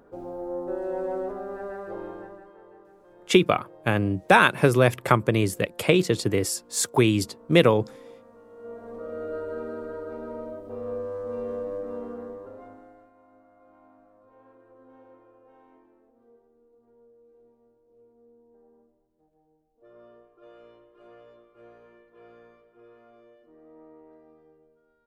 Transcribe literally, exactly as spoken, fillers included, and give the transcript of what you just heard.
cheaper, and that has left companies that cater to this squeezed middle